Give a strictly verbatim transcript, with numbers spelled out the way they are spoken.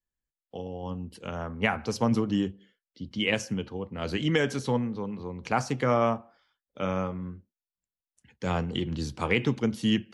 Und ähm, ja, das waren so die die die ersten Methoden. Also E-Mails ist so ein so ein so ein Klassiker. Ähm, dann eben dieses Pareto-Prinzip,